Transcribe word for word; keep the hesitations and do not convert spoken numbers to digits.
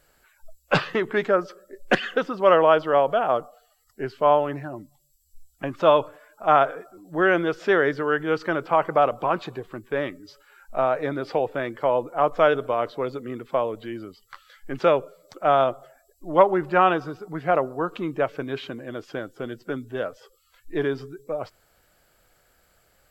Because this is what our lives are all about, is following Him. And so uh, we're in this series, and we're just going to talk about a bunch of different things uh, in this whole thing called Outside of the Box, What Does It Mean to Follow Jesus? And so uh, what we've done is, is we've had a working definition in a sense, and it's been this. It is a